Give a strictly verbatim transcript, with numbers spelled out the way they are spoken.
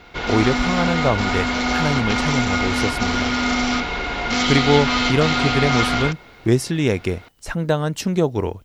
오히려 평안한 가운데 하나님을 찬양하고 있었습니다. 그리고 이런 그들의 모습은 웨슬리에게 상당한 충격으로